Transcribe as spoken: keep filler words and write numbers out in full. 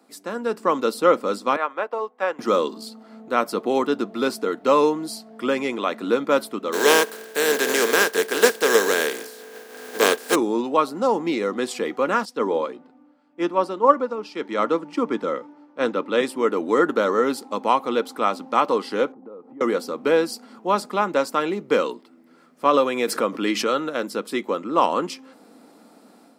extended from the surface via metal tendrils that supported the blister domes, clinging like limpets to the rack and the pneumatic lifter arrays. But Thule was no mere misshapen asteroid. It was an orbital shipyard of Jupiter, and a place where the Word-Bearer's Apocalypse-class battleship, the Furious Abyss, was clandestinely built. Following its completion and subsequent launch,